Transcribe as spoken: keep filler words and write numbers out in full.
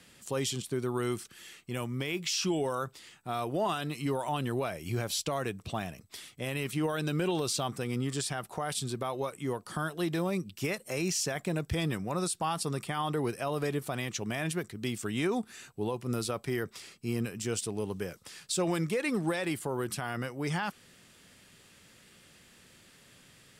Inflation's through the roof. You know, make sure, uh, one, you're on your way. You have started planning. And if you are in the middle of something and you just have questions about what you're currently doing, get a second opinion. One of the spots on the calendar with Elevated Financial Management could be for you. We'll open those up here in just a little bit. So when getting ready for retirement, we have